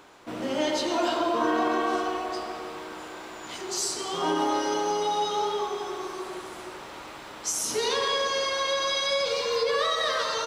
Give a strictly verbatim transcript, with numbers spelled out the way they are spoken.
Let your heart and soul sing.